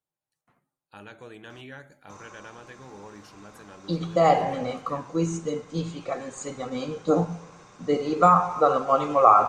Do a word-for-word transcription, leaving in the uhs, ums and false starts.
Il termine con cui si identifica l'insediamento deriva dall'omonimo lago.